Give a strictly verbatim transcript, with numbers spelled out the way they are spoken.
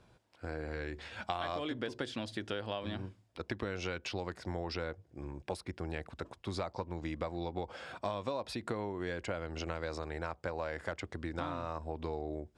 Hej, hej. A, a kvôli typu, bezpečnosti to je hlavne. A typujem, že človek môže poskytnúť nejakú takú tú základnú výbavu, lebo uh, veľa psíkov je, čo ja viem, že naviazaný na pelech a čo keby náhodou